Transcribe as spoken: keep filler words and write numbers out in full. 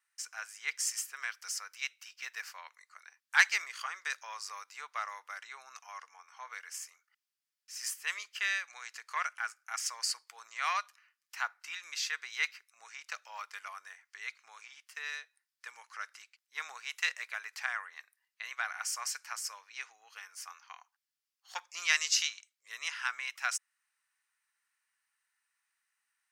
از یک سیستم اقتصادی دیگه دفاع میکنه. اگه میخوایم به آزادی و برابری و اون آرمانها برسیم، سیستمی که محیط کار از اساس و بنیاد تبدیل میشه به یک محیط عادلانه، به یک محیط دموکراتیک، یه محیط اگالیتاریان، یعنی بر اساس تساوی حقوق انسانها. خب این یعنی چی؟ یعنی همه تص...